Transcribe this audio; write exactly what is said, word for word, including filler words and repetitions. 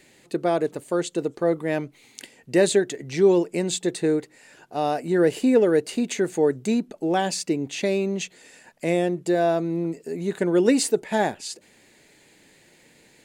About at the first of the program, Desert Jewel Institute. Uh, you're a healer, a teacher for deep, lasting change, and um, you can release the past.